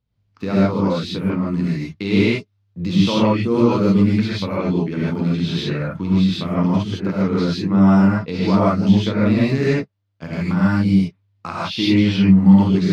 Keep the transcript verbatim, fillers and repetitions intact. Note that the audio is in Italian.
te la conosci sempre mantieni e di solito la domenica si fa la doppia, abbiamo quindici sera, quindi si fa il nostro spettacolo della settimana e guarda, musicalmente rimani acceso in un modo